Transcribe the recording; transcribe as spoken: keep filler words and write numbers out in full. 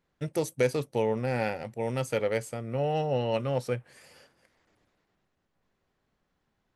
¿Cuántos pesos por una, por una cerveza? No, no sé.